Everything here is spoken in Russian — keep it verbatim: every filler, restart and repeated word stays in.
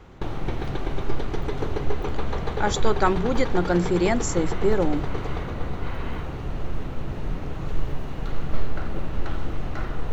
А что там будет на конференции в Перу?